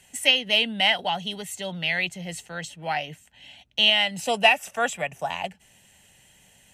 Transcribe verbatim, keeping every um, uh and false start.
say they met while he was still married to his first wife. And so that's first red flag.